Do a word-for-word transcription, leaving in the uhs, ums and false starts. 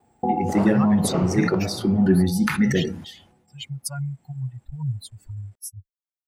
Il est également utilisé comme instrument de musique métallique.